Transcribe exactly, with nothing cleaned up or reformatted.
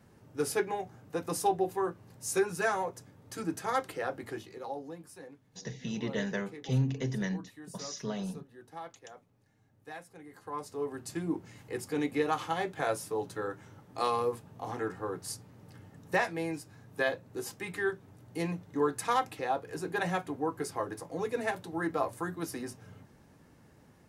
the signal that the subwoofer sends out to the top cap, because it all links in, was defeated and their king Edmund was slain. Your top cap, that's going to get crossed over too. It's going to get a high pass filter of one hundred hertz. That means that the speaker in your top cap isn't going to have to work as hard. It's only going to have to worry about frequencies